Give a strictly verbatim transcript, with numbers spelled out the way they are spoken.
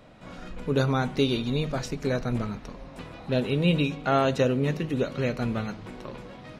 udah mati kayak gini pasti kelihatan banget tuh. Dan ini di uh, jarumnya tuh juga kelihatan banget tuh.